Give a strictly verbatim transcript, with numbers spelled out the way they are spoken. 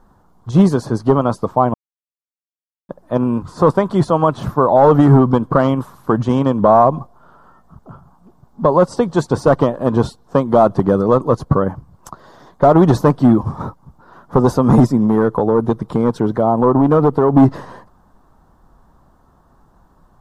Jesus has given us the final. And so thank you so much for all of you who've been praying for Gene and Bob. But let's take just a second and just thank God together. Let, let's pray. God, we just thank you for this amazing miracle, Lord, that the cancer is gone. Lord, we know that there will be